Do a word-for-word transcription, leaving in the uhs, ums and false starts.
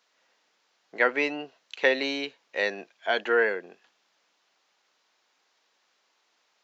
Gavyn Kaye and Ardern